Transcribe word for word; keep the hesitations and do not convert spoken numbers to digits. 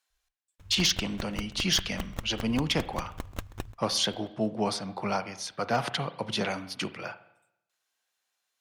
Ciszkiem do niej, ciszkiem, żeby nie uciekła! — ostrzegł półgłosem kulawiec, badawczo obdzierając dziuplę.